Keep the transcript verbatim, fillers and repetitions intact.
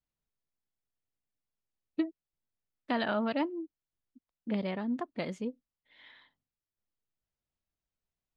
Kalau orang gak ada rontok gak sih?